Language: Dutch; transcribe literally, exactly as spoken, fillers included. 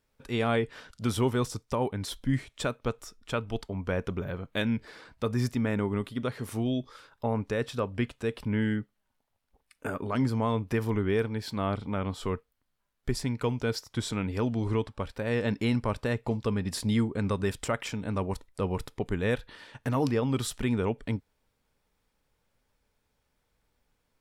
A I de zoveelste touw en spuug chatbot, chatbot om bij te blijven. En dat is het in mijn ogen ook. Ik heb dat gevoel al een tijdje dat Big Tech nu uh, langzaamaan aan het devolueren is naar, naar een soort pissing contest tussen een heleboel grote partijen en één partij komt dan met iets nieuws en dat heeft traction en dat wordt, dat wordt populair. En al die anderen springen daarop en